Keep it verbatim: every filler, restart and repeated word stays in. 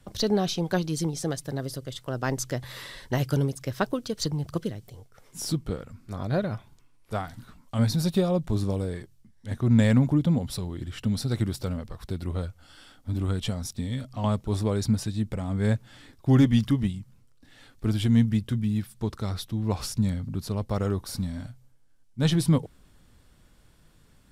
Přednáším každý zimní semestr na Vysoké škole báňské na ekonomické fakultě předmět copywriting. Super, nádhera. Tak, a my jsme se tě ale pozvali jako nejenom kvůli tomu obsahu, i když tomu se taky dostaneme pak v té druhé, v druhé části, ale pozvali jsme se ti právě kvůli bé dvě bé. Protože my bé dvě bé v podcastu vlastně docela paradoxně, než bychom